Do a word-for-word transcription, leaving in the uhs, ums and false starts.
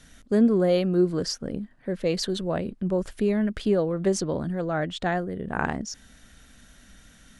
Linda lay movelessly. Her face was white, and both fear and appeal were visible in her large, dilated eyes.